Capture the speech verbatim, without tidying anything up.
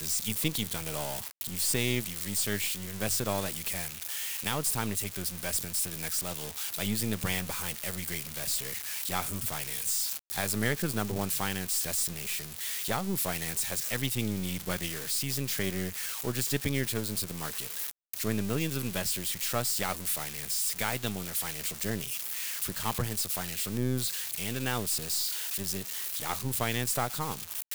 is you think you've done it all. You've saved, you've researched, and you've invested all that you can. Now it's time to take those investments to the next level by using the brand behind every great investor, Yahoo Finance. As America's number one finance destination, Yahoo Finance has everything you need, whether you're a seasoned trader or just dipping your toes into the market. Join the millions of investors who trust Yahoo Finance to guide them on their financial journey. For comprehensive financial news and analysis, visit yahoo finance dot com.